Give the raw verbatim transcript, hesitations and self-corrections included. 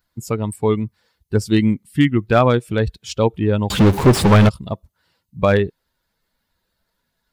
Instagram folgen. Deswegen viel Glück dabei. Vielleicht staubt ihr ja noch hier kurz vor Weihnachten ab bei